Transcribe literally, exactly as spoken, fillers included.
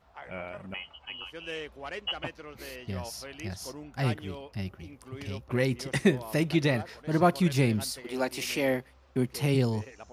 Uh, no. Conducción de cuarenta metros de Joao yes, Félix yes. con un caño I agree, I agree. Okay, great. Thank you, Dan. What about you, James? Would you like to share your tale